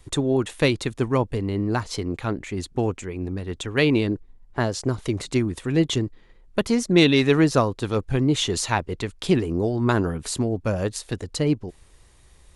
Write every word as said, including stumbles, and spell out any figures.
toward fate of the robin in Latin countries bordering the Mediterranean has nothing to do with religion, but is merely the result of a pernicious habit of killing all manner of small birds for the table.